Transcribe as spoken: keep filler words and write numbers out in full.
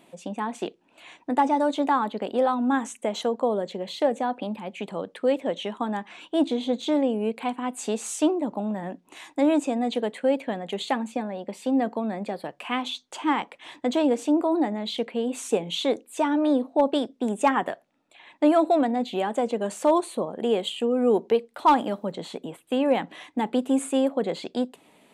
新消息。那大家都知道，这个 Elon Musk 在收购了这个社交平台巨头 Twitter 之后呢，一直是致力于开发其新的功能。那日前呢，这个 Twitter 呢就上线了一个新的功能，叫做 Cash Tag。那这个新功能呢是可以显示加密货币币价的。那用户们呢，只要在这个搜索列输入 Bitcoin 又或者是 Ethereum， 那 B T C 或者是 E T H